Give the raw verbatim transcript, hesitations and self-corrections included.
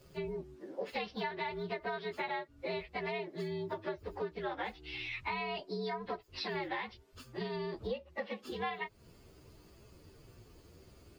Uwcześniony, to to, że teraz chcemy po prostu kultywować i ją podtrzymywać. Jest to festiwal